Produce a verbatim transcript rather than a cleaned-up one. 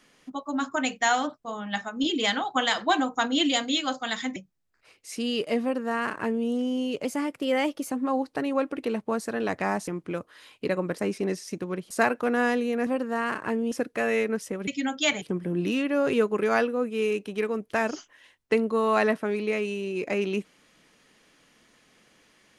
un poco más conectados con la familia, ¿no? Con la, bueno, familia, amigos, con la gente. Sí, es verdad. A mí esas actividades quizás me gustan igual porque las puedo hacer en la casa, por ejemplo, ir a conversar y si necesito, por ejemplo, estar con alguien, es verdad. A mí cerca de, no sé, por De que uno quiere. ejemplo, un libro y ocurrió algo que, que quiero contar, tengo a la familia ahí, ahí lista.